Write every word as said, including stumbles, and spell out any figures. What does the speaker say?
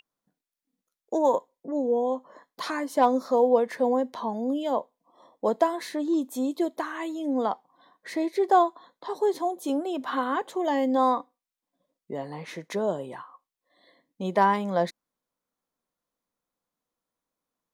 我我他想和我成为朋友，我当时一急就答应了，谁知道他会从井里爬出来呢？原来是这样，你答应了